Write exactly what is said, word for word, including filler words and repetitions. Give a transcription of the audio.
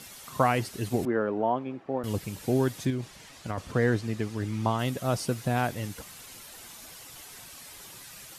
Christ is what we are longing for and looking forward to, and our prayers need to remind us of that and